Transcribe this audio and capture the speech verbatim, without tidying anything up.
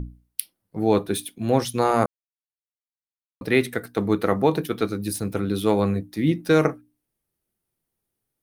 Вот, то есть можно смотреть, как это будет работать, вот этот децентрализованный "Твиттер".